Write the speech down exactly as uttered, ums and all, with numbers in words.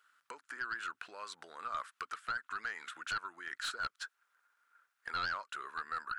Both theories are plausible enough, but the fact remains whichever we accept. And I ought to have remembered.